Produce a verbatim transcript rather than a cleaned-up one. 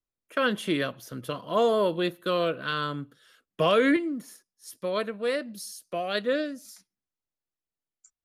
Try and cheer up some time. Oh, we've got um, bones, spider webs, spiders.